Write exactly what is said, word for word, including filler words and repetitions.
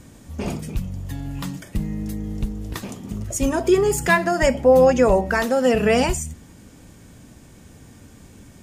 Si no tienes caldo de pollo o caldo de res,